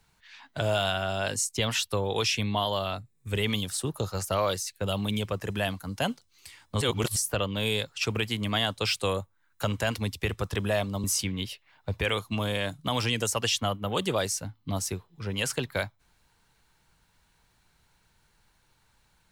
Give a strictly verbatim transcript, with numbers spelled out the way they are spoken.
э, с тем, что очень мало времени в сутках осталось, когда мы не потребляем контент. Но с другой стороны, хочу обратить внимание на то, что контент мы теперь потребляем нам массивней. Во-первых, мы, нам уже недостаточно одного девайса, у нас их уже несколько.